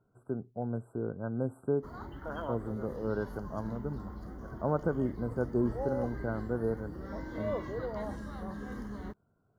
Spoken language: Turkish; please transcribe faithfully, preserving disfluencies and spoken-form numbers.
o mesleği, yani meslek bazında öğretim, anladın mı? Ama tabii mesela değiştirme imkanı da verir. Yani